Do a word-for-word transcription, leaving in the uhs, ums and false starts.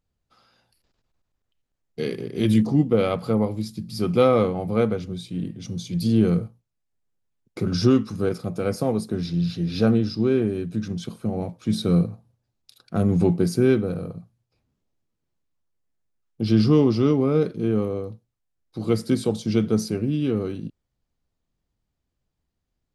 Et, et du coup, bah, après avoir vu cet épisode-là, euh, en vrai, bah, je me suis, je me suis dit euh, que le jeu pouvait être intéressant parce que j'y j'y ai jamais joué et vu que je me suis refait en plus euh, un nouveau P C, bah, j'ai joué au jeu, ouais, et euh, pour rester sur le sujet de la série, euh,